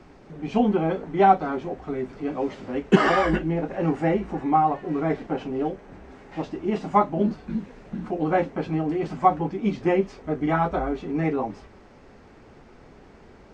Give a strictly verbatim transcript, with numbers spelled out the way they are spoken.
bijzondere bejaardenhuizen opgeleverd hier in Oosterbeek. Vooral niet meer het N O V voor voormalig onderwijspersoneel. Het was de eerste vakbond voor onderwijspersoneel, de eerste vakbond die iets deed met bejaardenhuizen in Nederland.